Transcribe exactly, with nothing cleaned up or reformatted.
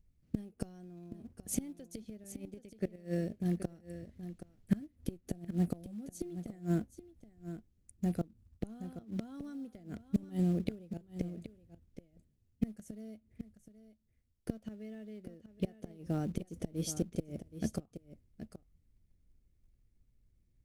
なんかあの千と千尋に出てくるなんかなんかなんて言ったらなんかお餅みたいななんかバーなんかバーワンみたいな名前の料理があってなんかそれなんかそれが食べられる屋台が出てたりしててなんか